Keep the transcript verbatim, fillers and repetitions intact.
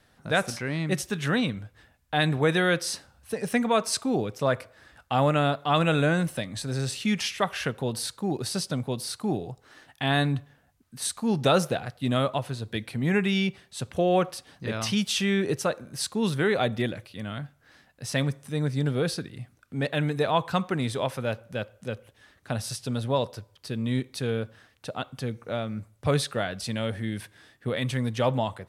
That's, That's the dream. It's the dream. And whether it's, th- think about school. It's like, I want to I want to learn things. So there's this huge structure called school, a system called school. And school does that, you know, offers a big community, support, they yeah. teach you. It's like, school's very idyllic, you know. Same with thing with university. And there are companies who offer that that that kind of system as well to to new to to to um, postgrads, you know, who've who are entering the job market.